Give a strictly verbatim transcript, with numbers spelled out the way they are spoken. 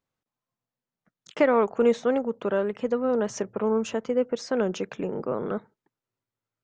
Che erano alcuni suoni gutturali che dovevano essere pronunciati dai personaggi Klingon.